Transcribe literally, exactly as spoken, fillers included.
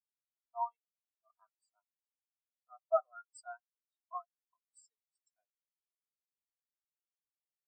nine for answer. Our final answer is five point six two.